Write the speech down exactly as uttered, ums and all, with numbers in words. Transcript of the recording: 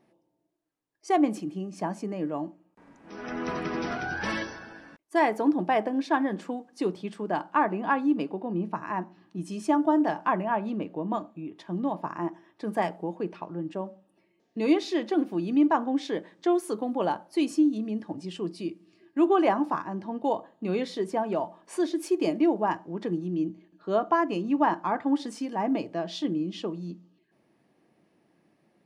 下面请听详细内容。在总统拜登上任初就提出的二零二一美国公民法案以及相关的二零二一美国梦与承诺法案正在国会讨论中。纽约市政府移民办公室周四公布了最新移民统计数据，如果两法案通过，纽约市将有 四十七点六万无证移民和 八点一万儿童时期来美的市民受益。